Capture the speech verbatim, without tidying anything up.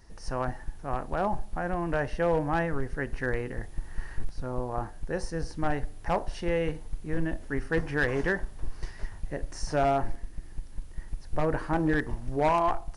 So I thought, well, why don't I show my refrigerator? So uh, this is my Peltier unit refrigerator. It's uh, it's about one hundred watt